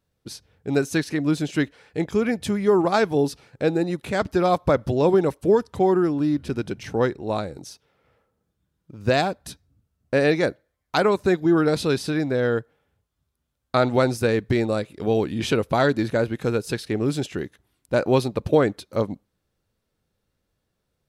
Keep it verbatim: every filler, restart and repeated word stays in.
in that six-game losing streak, including to your rivals, and then you capped it off by blowing a fourth-quarter lead to the Detroit Lions. That, and again, I don't think we were necessarily sitting there on Wednesday being like, well, you should have fired these guys because of that six-game losing streak. That wasn't the point of